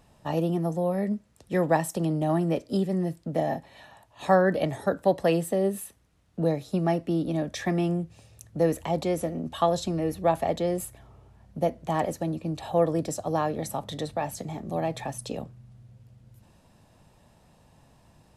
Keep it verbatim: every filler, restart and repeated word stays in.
abiding in the Lord. You're resting and knowing that even the, the hard and hurtful places where he might be, you know, trimming those edges and polishing those rough edges, that that is when you can totally just allow yourself to just rest in him. Lord, I trust you.